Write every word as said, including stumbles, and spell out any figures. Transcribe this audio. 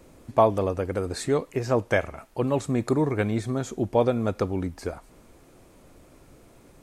El principal de la degradació és el terra, on els microorganismes ho poden metabolitzar.